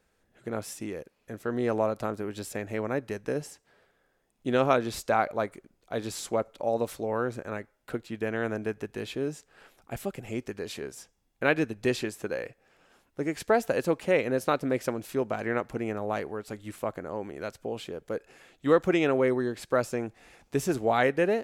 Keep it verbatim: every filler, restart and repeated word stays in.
who can now see it. And for me, a lot of times it was just saying, hey, when I did this, you know how I just stacked, like I just swept all the floors and I cooked you dinner and then did the dishes. I fucking hate the dishes. And I did the dishes today. Like, express that. It's okay. And it's not to make someone feel bad. You're not putting in a light where it's like, you fucking owe me. That's bullshit. But you are putting in a way where you're expressing, this is why I did it.